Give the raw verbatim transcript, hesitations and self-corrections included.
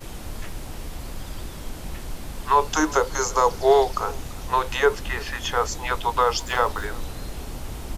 Ну ты-то пиздоболка. Ну детки сейчас нету дождя, блин.